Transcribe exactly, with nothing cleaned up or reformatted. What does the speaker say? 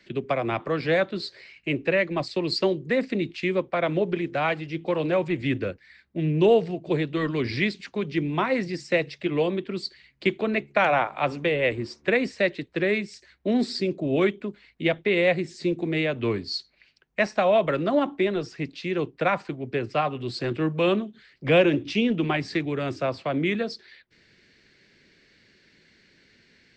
do Paraná Projetos entrega uma solução definitiva para a mobilidade de Coronel Vivida, um novo corredor logístico de mais de sete quilômetros que conectará as B Rs trezentos e setenta e três, cento e cinquenta e oito e a P R quinhentos e sessenta e dois. Esta obra não apenas retira o tráfego pesado do centro urbano, garantindo mais segurança às famílias,